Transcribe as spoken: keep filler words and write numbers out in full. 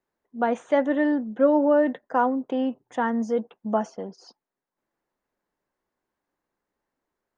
by several Broward County Transit buses.